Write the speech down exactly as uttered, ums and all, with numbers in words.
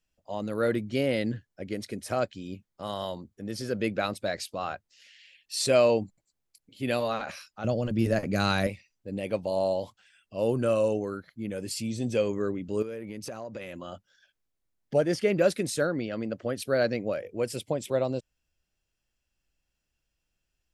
on the road again against Kentucky. Um, and this is a big bounce back spot. So, you know, I, I don't want to be that guy, the Negaval. Oh no, we're, you know, the season's over. We blew it against Alabama. But this game does concern me. I mean, the point spread, I think, what, what's this point spread on this?